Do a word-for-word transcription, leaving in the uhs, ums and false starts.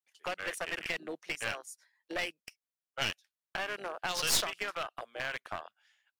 God bless America and no place yeah. else. Like, right. I don't know. I was so speaking shocked. about America,